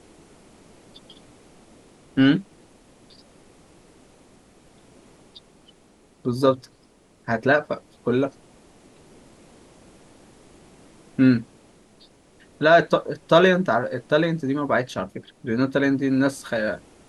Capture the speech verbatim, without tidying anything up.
امم بالظبط. هتلاقي ف- في كل. امم لا، الت- التالنت ع- التالنت دي ما بعتش على فكره، لان التالنت دي الناس خ...